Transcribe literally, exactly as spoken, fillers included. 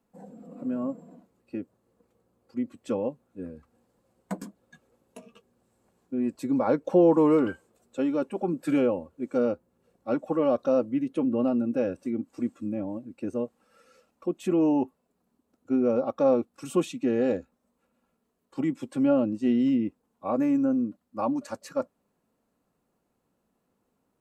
하면 이렇게 불이 붙죠. 예. 지금 알코올을 저희가 조금 드려요. 그러니까 알코올을 아까 미리 좀 넣어놨는데 지금 불이 붙네요. 이렇게 해서 토치로 그 아까 불쏘시개에 불이 붙으면 이제 이 안에 있는 나무 자체가